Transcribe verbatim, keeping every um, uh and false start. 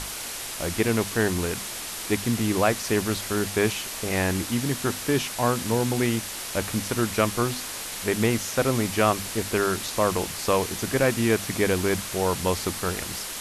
uh, get an aquarium lid. They can be lifesavers for your fish, and even if your fish aren't normally uh, considered jumpers, they may suddenly jump if they're startled. So it's a good idea to get a lid for most aquariums.